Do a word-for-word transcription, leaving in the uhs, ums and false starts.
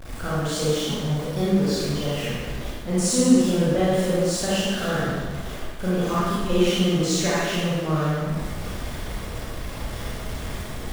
conversation and endless conjecture, and soon became a benefit of a special kind, from the occupation and distraction of mind